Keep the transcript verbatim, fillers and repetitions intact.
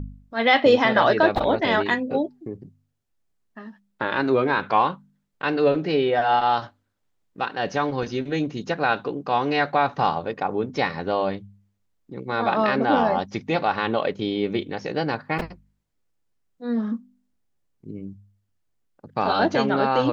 Ngoài ra thì Ừ, Hà sau đó Nội thì có là bạn chỗ có thể nào đi ăn ừ, uống? ừ. À, À, ăn uống à? Có. Ăn uống thì ờ, bạn ở trong Hồ Chí Minh thì chắc là cũng có nghe qua phở với cả bún chả rồi. Nhưng mà ờ, bạn ờ, ăn đúng rồi. ở trực tiếp ở Hà Nội thì vị nó sẽ rất là khác. Ừ. Ừ. Phở ở Phở thì trong nổi ờ, tiếng